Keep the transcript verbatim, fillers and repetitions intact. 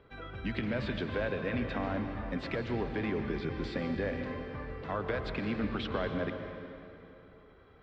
You can message a vet at any time and schedule a video visit the same day. Our vets can even prescribe medication.